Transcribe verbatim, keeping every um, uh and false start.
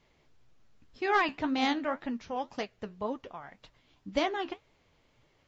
Here I command or control click the boat art. Then I can